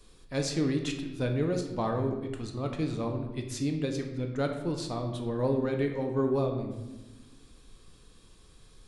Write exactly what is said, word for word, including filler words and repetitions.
As he reached the nearest barrow, it was not his own. It seemed as if the dreadful sounds were already overwhelming.